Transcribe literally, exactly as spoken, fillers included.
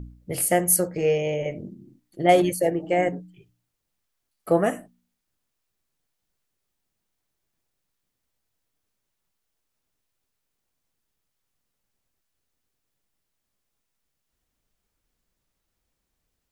nel senso che lei e i suoi amichetti, come?